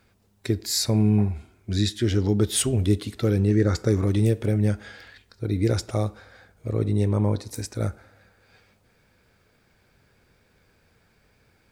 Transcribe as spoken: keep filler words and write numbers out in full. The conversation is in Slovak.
Keď som zistil, že vôbec sú deti, ktoré nevyrastajú v rodine, pre mňa, ktorý vyrastal v rodine, mama, otec, sestra,